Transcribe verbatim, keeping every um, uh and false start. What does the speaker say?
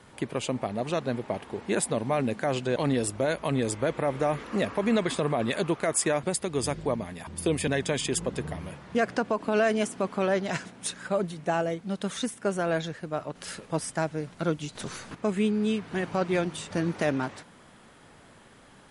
Proszę pana, w żadnym wypadku. Jest normalny każdy, on jest B, on jest B, prawda? Nie, powinno być normalnie. Edukacja bez tego zakłamania, z którym się najczęściej spotykamy. Jak to pokolenie z pokolenia przychodzi dalej, no to wszystko zależy chyba od postawy rodziców. Powinni podjąć ten temat.